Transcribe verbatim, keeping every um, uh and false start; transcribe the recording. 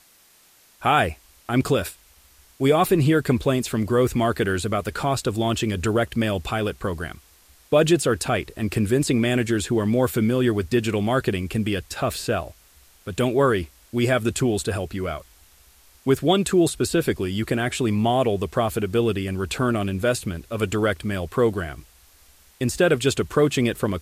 Hi, I'm Cliff. We often hear complaints from growth marketers about the cost of launching a direct mail pilot program. Budgets are tight, and convincing managers who are more familiar with digital marketing can be a tough sell. But don't worry, we have the tools to help you out. With one tool specifically, you can actually model the profitability and return on investment of a direct mail program. Instead of just approaching it from a